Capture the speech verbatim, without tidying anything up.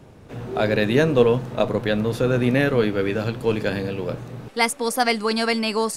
agrediéndolo, apropiándose de dinero y bebidas alcohólicas en el lugar. La esposa del dueño del negocio